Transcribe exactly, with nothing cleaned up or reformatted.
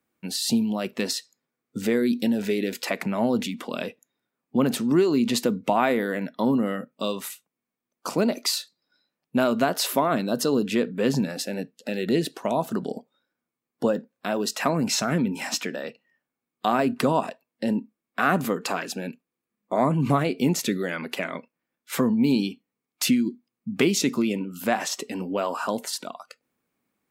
seem like this very innovative technology play when it's really just a buyer and owner of clinics. Now, that's fine. That's a legit business, and it and it is profitable. But I was telling Simon yesterday, I got an advertisement on my Instagram account for me to basically invest in WELL Health stock.